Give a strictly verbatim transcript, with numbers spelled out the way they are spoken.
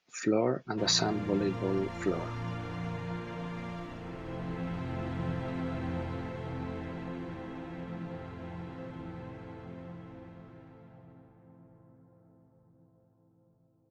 floor and a sand volleyball floor.